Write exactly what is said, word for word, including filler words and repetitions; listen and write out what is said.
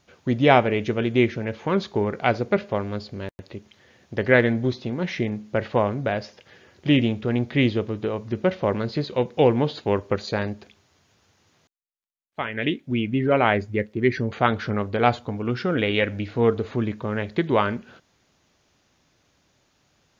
with the average validation F one score as a performance metric. The gradient boosting machine performed best, leading to an increase of the, of the performances of almost four percent. Finally, we visualized the activation function of the last convolution layer before the fully connected one,